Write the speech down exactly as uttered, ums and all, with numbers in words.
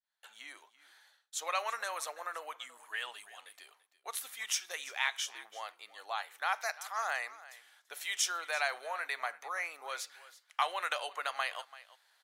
You. So what I want to know is I want to know what you really want to do. What's the future that you actually want in your life? Now at that time, the future that I wanted in my brain was I wanted to open up my own